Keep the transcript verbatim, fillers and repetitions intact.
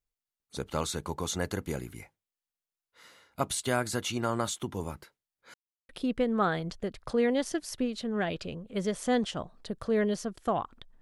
Zeptal se Kokos netrpělivě. A psťák začínal nastupovat. Keep in mind that clearness of speech and writing is essential to clearness of thought.